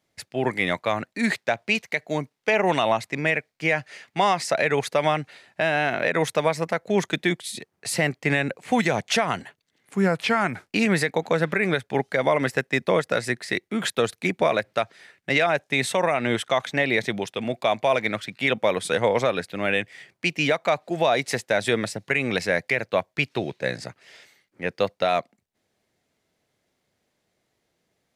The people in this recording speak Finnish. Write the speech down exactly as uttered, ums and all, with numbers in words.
Purkin, joka on yhtä pitkä kuin perunalastimerkkiä maassa edustavan, äh, edustava sata kuusikymmentäyksi senttinen Fujian. Fujian. Ihmisen kokoisen Pringles-purkkeja valmistettiin toistaiseksi yksitoista kipaletta. Ne jaettiin Sora News kaksikymmentäneljä-sivuston mukaan palkinnoksi kilpailussa, johon osallistuneiden piti jakaa kuvaa itsestään syömässä Pringlesia ja kertoa pituutensa. Ja tota...